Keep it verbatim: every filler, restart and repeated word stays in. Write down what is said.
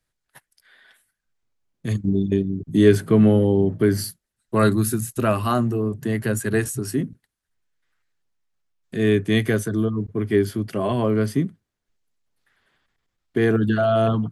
Eh, y es como, pues, por algo usted está trabajando, tiene que hacer esto, ¿sí? Eh, tiene que hacerlo porque es su trabajo o algo así, pero ya